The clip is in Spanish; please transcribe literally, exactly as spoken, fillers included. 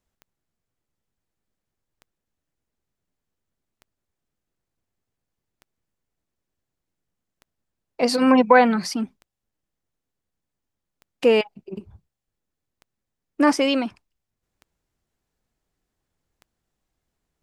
Eso es muy bueno, sí. Que, no, sí, dime.